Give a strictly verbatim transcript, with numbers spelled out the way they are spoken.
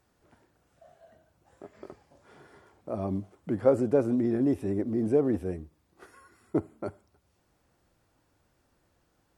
um, because it doesn't mean anything, it means everything.